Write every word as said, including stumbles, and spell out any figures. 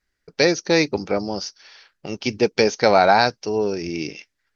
de pesca y compramos un kit de pesca barato y